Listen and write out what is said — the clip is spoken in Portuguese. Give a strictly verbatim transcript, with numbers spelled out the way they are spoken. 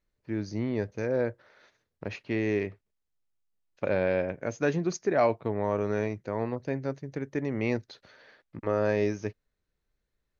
friozinho até. Acho que é, é a cidade industrial que eu moro, né? Então não tem tanto entretenimento. Mas